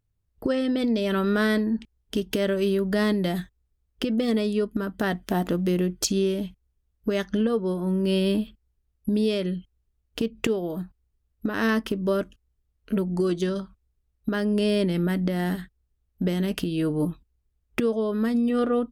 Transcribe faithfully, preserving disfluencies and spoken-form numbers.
Kwer me nino man kiketo i Uganda ki bene yub mapat pat obedo tye wek lobo onge myel ki tuko ma a ki bot lugojo ma ngene mada bene kiyubo. Tuko ma nyuto